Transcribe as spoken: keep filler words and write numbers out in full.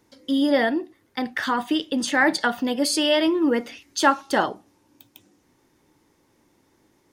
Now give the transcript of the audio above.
Eden and Coffee in charge of negotiating with Choctaw.